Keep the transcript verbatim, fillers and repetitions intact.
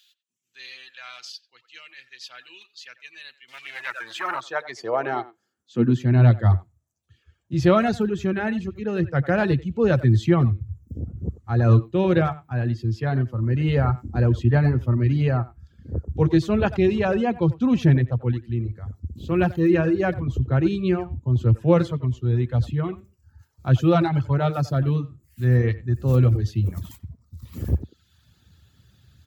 de las cuestiones de salud se atienden en el primer nivel de atención, o sea que se van a solucionar acá. Y se van a solucionar, y yo quiero destacar al equipo de atención, a la doctora, a la licenciada en enfermería, a la auxiliar en enfermería, porque son las que día a día construyen esta policlínica. Son las que día a día, con su cariño, con su esfuerzo, con su dedicación, ayudan a mejorar la salud de, de todos los vecinos.